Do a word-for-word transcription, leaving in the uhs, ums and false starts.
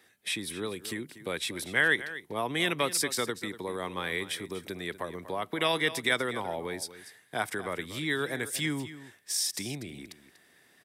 She's really cute, but she was married. Well, me and about six other people around my age who lived in the apartment block, we'd all get together in the hallways after about a year and a few steamy